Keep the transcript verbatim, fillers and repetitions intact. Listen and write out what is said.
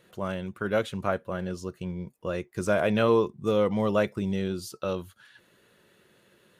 pipeline, production pipeline is looking like, because I, I know the more likely news of